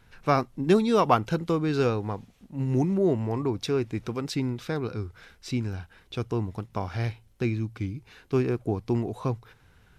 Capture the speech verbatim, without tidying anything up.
Và nếu như là bản thân tôi bây giờ mà muốn mua một món đồ chơi thì tôi vẫn xin phép là ừ xin là cho tôi một con tò he Tây Du Ký tôi của Tôn Ngộ Không.